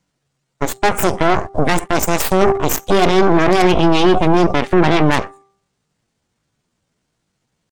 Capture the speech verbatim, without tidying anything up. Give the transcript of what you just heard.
Ospatzeko, gazta ezazu ezkiaren lorearekin egiten den perfumaren bat.